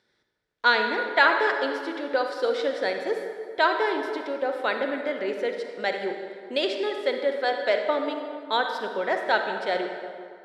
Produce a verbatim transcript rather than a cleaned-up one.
ఆయన Tata institute of social sciences, Tata institute of fundamental research మరియు national centre for performing ఆర్ట్స్ను కూడా స్థాపించారు.